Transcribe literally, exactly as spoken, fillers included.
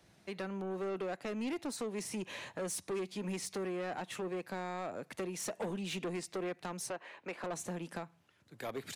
Dan mluvil, do jaké míry to souvisí s pojetím historie a člověka, který se ohlíží do historie. Ptám se Michala Stehlíka. Tak já bych